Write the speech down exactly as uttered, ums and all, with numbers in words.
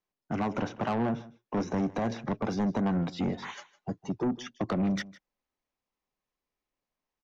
En altres paraules, les deïtats representen energies, actituds o camins.